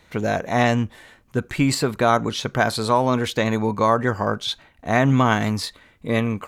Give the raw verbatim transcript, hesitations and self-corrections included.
for that. And the peace of God, which surpasses all understanding, will guard your hearts and minds in